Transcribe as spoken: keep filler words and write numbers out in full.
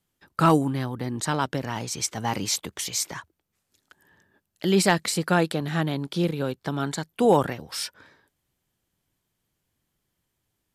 kauneuden salaperäisistä väristyksistä. Lisäksi kaiken hänen kirjoittamansa tuoreus